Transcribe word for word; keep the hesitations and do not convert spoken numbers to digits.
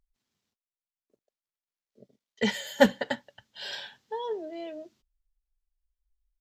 Ah, benim